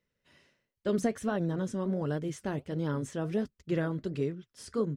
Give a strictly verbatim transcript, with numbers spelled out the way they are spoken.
De sex vagnarna som var målade i starka nyanser av rött, grönt och gult, skum,